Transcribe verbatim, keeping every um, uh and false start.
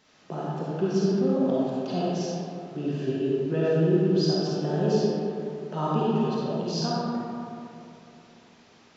But the principle of tax revenue to subsidize public transport is sound.